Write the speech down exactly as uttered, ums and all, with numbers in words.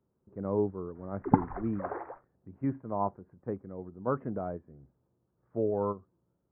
taken over. When I say we, the Houston office had taken over the merchandising for